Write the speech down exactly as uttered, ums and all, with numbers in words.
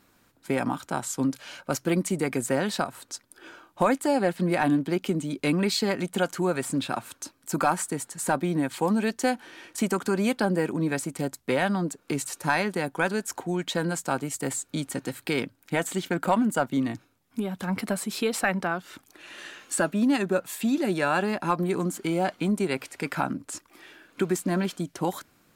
Wer macht das und was bringt sie der Gesellschaft? Heute werfen wir einen Blick in die englische Literaturwissenschaft. Zu Gast ist Sabine von Rütte. Sie doktoriert an der Universität Bern und ist Teil der Graduate School Gender Studies des I Z F G. Herzlich willkommen, Sabine. Ja, danke, dass ich hier sein darf. Sabine, über viele Jahre haben wir uns eher indirekt gekannt. Du bist nämlich die Tochter